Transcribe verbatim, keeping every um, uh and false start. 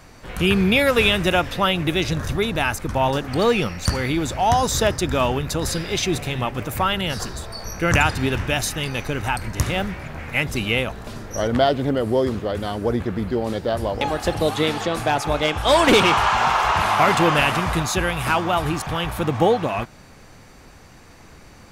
He nearly ended up playing Division three basketball at Williams, where he was all set to go until some issues came up with the finances. Turned out to be the best thing that could have happened to him and to Yale. All right, imagine him at Williams right now, what he could be doing at that level. A more typical James Jones basketball game. Oni! Hard to imagine, considering how well he's playing for the Bulldogs.